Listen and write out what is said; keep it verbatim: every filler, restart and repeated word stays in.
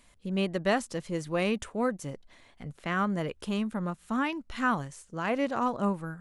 He made the best of his way towards it, and found that it came from a fine palace lighted all over